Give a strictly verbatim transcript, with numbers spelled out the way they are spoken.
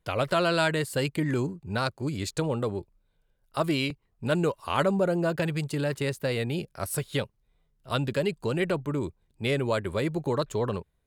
తళతళలాడే సైకిళ్ళు నాకు ఇష్టం ఉండవు. అవి నన్ను ఆడంబరంగా కనిపించేలా చేస్తాయని అసహ్యం, అందుకని కొనేటప్పుడు నేను వాటి వైపు కూడా చూడను.